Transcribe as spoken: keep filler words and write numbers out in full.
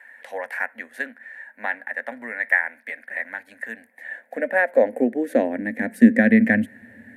โทรทัศน์อยู่ซึ่งมันอาจจะต้องบูรณาการเปลี่ยนแปลงมากยิ่งขึ้นคุณภาพของครูผู้สอนนะครับสื่อการเรียนการ